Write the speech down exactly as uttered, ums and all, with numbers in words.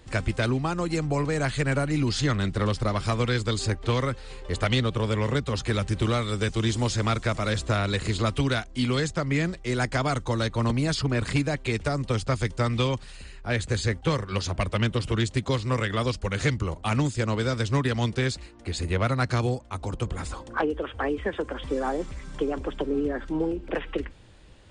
Capital humano y en volver a generar ilusión entre los trabajadores del sector es también otro de los retos que la titular de Turismo se marca para esta legislatura, y lo es también el acabar con la economía sumergida que tanto está afectando a este sector. Los apartamentos turísticos no reglados, por ejemplo, anuncia novedades Nuria Montes que se llevarán a cabo a corto plazo. Hay otros países, otras ciudades que ya han puesto medidas muy restrictivas